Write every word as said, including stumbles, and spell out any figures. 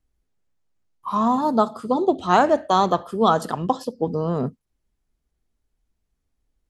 아, 나 그거 한번 봐야겠다. 나 그거 아직 안 봤었거든.